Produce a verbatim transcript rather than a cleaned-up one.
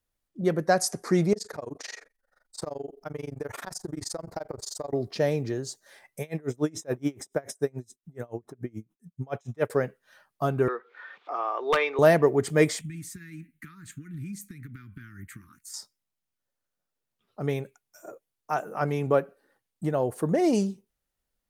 Yeah, but that's the previous coach. So, I mean, there has to be some type of subtle changes. Anders Lee said he expects things, you know, to be much different under uh, Lane Lambert, which makes me say, gosh, what did he think about Barry Trotz? I mean, uh, I, I mean, but, you know, for me,